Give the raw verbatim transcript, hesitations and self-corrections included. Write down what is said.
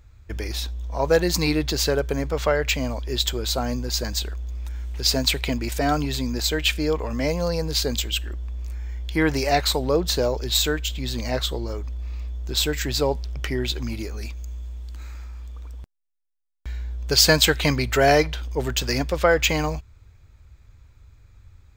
database. All that is needed to set up an amplifier channel is to assign the sensor. The sensor can be found using the search field or manually in the sensors group. Here the Axle load cell is searched using Axle load. The search result appears immediately. The sensor can be dragged over to the amplifier channel